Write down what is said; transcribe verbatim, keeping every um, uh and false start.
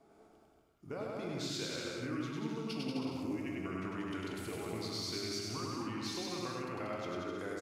That being said, there is movement toward avoiding mercury dental fillings since mercury is thought of as